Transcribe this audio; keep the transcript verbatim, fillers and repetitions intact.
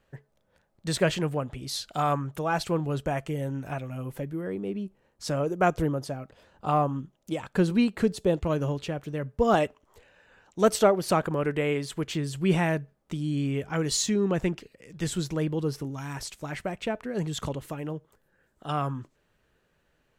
discussion of One Piece. Um, the last one was back in, I don't know, February maybe? So about three months out. Um, yeah, because we could spend probably the whole chapter there, but let's start with Sakamoto Days, which is, we had the, I would assume, I think this was labeled as the last flashback chapter. I think it was called a final. Um,